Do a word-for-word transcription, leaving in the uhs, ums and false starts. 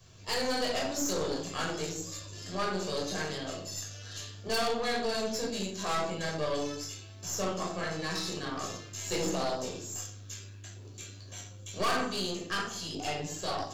and another episode on this wonderful channel. Now we're going to be talking about some of our national symbols. One being Ackee and Saw.